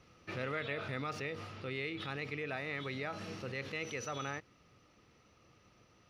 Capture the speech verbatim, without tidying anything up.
Favourite है, famous है, तो यही खाने के लिए लाए हैं भैया। तो देखते हैं कैसा बना है।